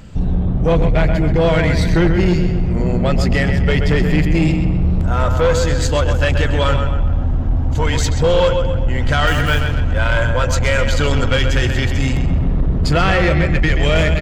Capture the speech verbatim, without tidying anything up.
Welcome back to Authorities Troopy. Once again, it's B T fifty. Uh, firstly, I'd just like to thank everyone for your support, your encouragement. Uh, once again, I'm still in the B T fifty. Today, I'm meant to be at work.